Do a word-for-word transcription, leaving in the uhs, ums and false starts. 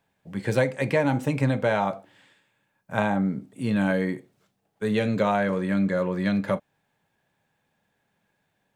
Because I, again, I'm thinking about, um, you know, the young guy or the young girl or the young couple